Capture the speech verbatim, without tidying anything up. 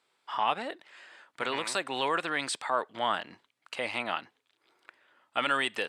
Hobbit, but it mm-hmm. looks like Lord of the Rings Part One. Okay, hang on. I'm going to read this.